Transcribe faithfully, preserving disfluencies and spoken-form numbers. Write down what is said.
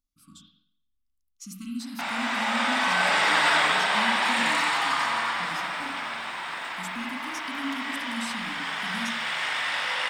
Σε στέλνεις αυτό που ο σπάτητας ήταν κάπου στην ουσία.